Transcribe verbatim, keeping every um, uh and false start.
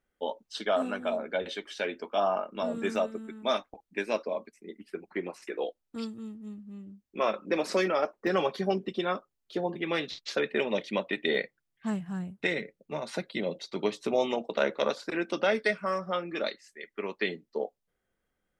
違う、なんか外食したりとか、まあデザート食、まあデザートは別にいつでも食いますけど、うんうんうんうん、まあでもそういうのあっての、まあ基本的な、基本的に毎日食べてるものは決まってて、はいはい。で、まあさっきのちょっとご質問の答えからすると、大体半々ぐらいですね、プロテインと